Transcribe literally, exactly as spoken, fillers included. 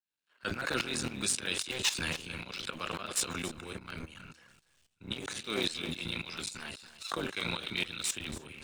Однако жизнь быстротечна и может оборваться в любой момент. Никто из людей не может знать, сколько ему отмерено судьбой.